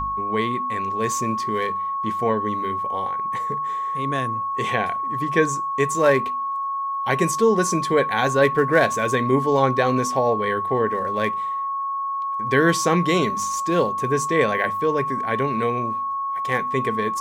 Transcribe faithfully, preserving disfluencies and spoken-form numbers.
wait and listen to it before we move on. Amen. Yeah, because it's like, I can still listen to it as I progress, as I move along down this hallway or corridor. Like, there are some games still to this day, like, I feel like I don't know, I can't think of it